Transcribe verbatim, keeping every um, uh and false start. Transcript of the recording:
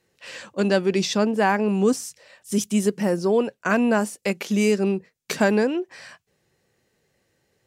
Und da würde ich schon sagen, muss sich diese Person anders erklären können.